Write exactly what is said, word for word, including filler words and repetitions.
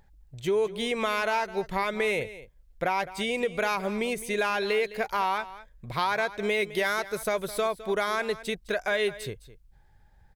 जोगीमारा गुफामे, प्राचीन ब्राह्मी शिलालेख आ भारतमे ज्ञात सबसँ पुरान चित्र अछि।